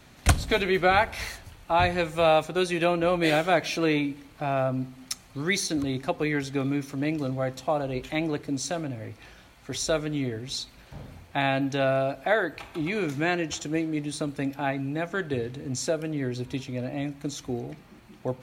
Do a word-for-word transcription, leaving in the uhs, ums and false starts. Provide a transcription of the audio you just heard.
It's good to be back. I have, uh, for those of you who don't know me, I've actually um, recently, a couple of years ago, moved from England, where I taught at an Anglican seminary for seven years. And uh, Eric, you have managed to make me do something I never did in seven years of teaching at an Anglican school or